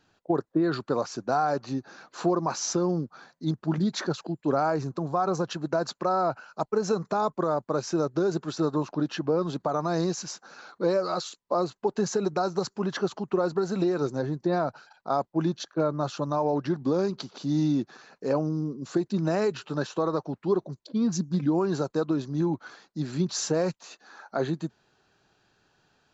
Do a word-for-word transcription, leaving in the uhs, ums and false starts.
cortejo pela cidade, formação em políticas culturais, então várias atividades para apresentar para as cidadãs e para os cidadãos curitibanos e paranaenses é, as, as potencialidades das políticas culturais brasileiras, né? A gente tem a, a Política Nacional Aldir Blanc, que é um, um feito inédito na história da cultura, com quinze bilhões até dois mil e vinte e sete. A gente